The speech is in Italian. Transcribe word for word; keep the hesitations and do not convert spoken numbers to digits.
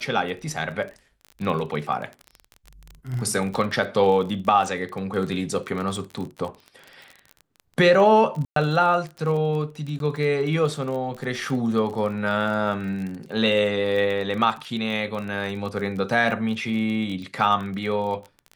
ce l'hai e ti serve, non lo puoi fare. Mm. Questo è un concetto di base che comunque utilizzo più o meno su tutto. Però dall'altro ti dico che io sono cresciuto con um, le, le macchine, con i motori endotermici, il cambio,